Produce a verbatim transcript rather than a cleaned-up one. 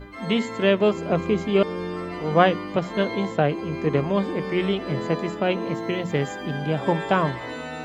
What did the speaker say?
This travels aficionados provide personal insight into the most appealing and satisfying experiences in their hometown.